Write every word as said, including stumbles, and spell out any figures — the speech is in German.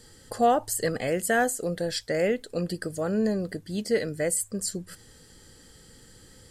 Korps im Elsass unterstellt, um die gewonnenen Gebiete im Westen zu befreien.